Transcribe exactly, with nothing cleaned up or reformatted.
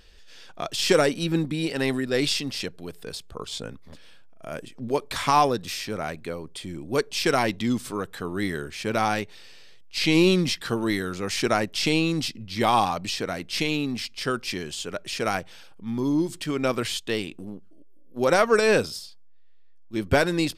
Uh, should I even be in a relationship with this person? Uh, what college should I go to? What should I do for a career? Should I change careers, or should I change jobs? Should I change churches? Should I, should I move to another state? Whatever it is, we've been in these